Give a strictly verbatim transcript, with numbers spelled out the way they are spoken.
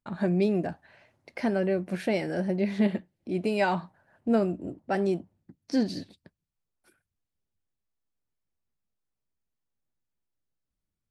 啊，很命的，看到这个不顺眼的，他就是一定要弄把你制止。